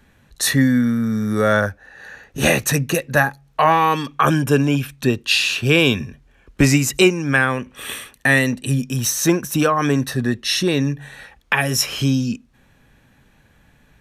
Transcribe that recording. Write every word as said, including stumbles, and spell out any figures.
to, uh, yeah, to get that arm underneath the chin. Because he's in mount and he, he sinks the arm into the chin as he